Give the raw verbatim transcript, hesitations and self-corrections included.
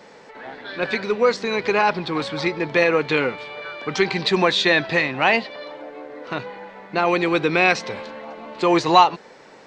And I figured the worst thing that could happen to us was eating a bad hors d'oeuvre or drinking too much champagne, right? Huh. Now when you're with the master, it's always a lot